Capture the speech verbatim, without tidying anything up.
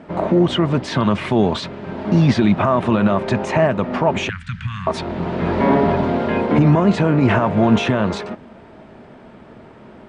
quarter of a ton of force, easily powerful enough to tear the prop shaft apart. He might only have one chance.